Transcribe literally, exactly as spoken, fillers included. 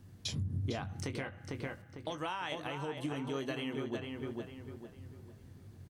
Yeah, take care. Take care. Take care. All right. All right. I hope you I enjoyed that interview with, that interview with